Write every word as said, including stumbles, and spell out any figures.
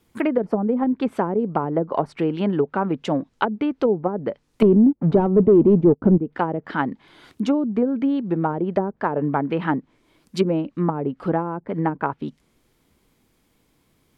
ਅੰਕੜੇ ਦਰਸਾਉਂਦੇ ਹਨ ਕਿ ਸਾਰੇ ਬਾਲਗ ਆਸਟ੍ਰੇਲੀਅਨ ਲੋਕਾਂ ਵਿੱਚੋਂ ਅੱਧੇ ਤੋਂ ਵੱਧ ਤਿੰਨ ਜਾਂ ਵਧੇਰੇ ਜੋਖਮ ਦੇ ਕਾਰਕ ਹਨ ਜੋ ਦਿਲ ਦੀ ਬਿਮਾਰੀ ਦਾ ਕਾਰਨ ਬਣਦੇ ਹਨ, ਜਿਵੇਂ ਮਾੜੀ ਖੁਰਾਕ, ਨਾਕਾਫੀ